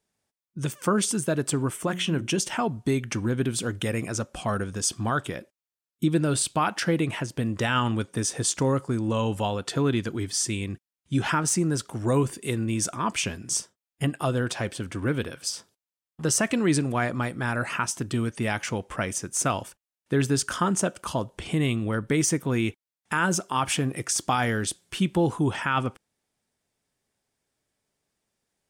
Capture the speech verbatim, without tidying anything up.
The first is that it's a reflection of just how big derivatives are getting as a part of this market. Even though spot trading has been down with this historically low volatility that we've seen, you have seen this growth in these options and other types of derivatives. The second reason why it might matter has to do with the actual price itself. There's this concept called pinning, where basically as option expires, people who have a